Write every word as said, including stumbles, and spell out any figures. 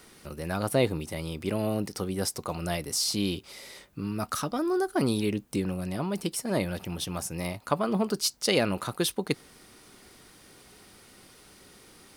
ので長財布みたいにビローンって飛び出すとかもないですし、まあカバンの中に入れるっていうのがねあんまり適さないような気もしますね。カバンのほんとちっちゃいあの隠しポケット